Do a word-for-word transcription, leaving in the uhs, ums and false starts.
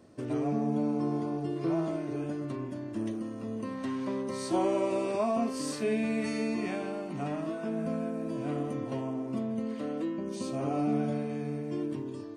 Salt sea and I am on side.